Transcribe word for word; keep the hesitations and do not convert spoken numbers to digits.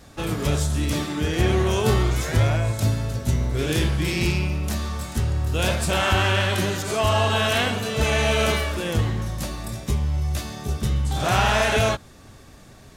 The rusty railroad track. Could it be that time is gone and left them tied up?